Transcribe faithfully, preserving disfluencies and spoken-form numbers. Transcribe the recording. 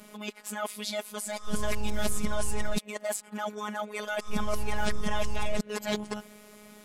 Now for chef for seconds, I can see no sin or get that's no one I will like him of get out that I got it.